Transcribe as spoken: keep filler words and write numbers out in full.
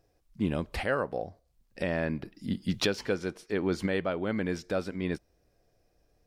you know, terrible. And you, you, just because it's it was made by women is doesn't mean it's